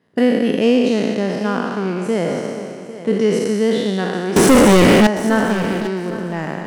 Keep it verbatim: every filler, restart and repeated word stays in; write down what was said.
But if the agent does not exist, the disposition of the recipient has nothing to do with the matter.